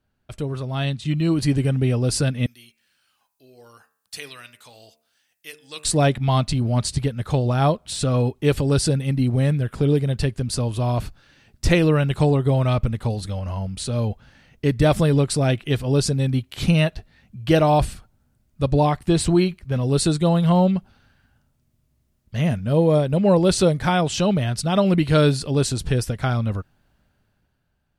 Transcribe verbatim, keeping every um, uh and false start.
Leftovers Alliance, you knew it was either going to be Alyssa and Indy or Taylor and Nicole. It looks like Monty wants to get Nicole out, so if Alyssa and Indy win, they're clearly going to take themselves off. Taylor and Nicole are going up, and Nicole's going home. So it definitely looks like if Alyssa and Indy can't get off the block this week, then Alyssa's going home. Man, no uh, no more Alyssa and Kyle showmance, not only because Alyssa's pissed that Kyle never